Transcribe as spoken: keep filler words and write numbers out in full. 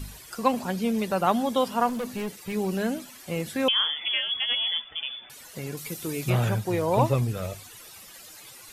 그건 관심입니다. 나무도 사람도 비, 비오는 예, 수요. 네, 이렇게 또 얘기해 주셨고요. 감사합니다.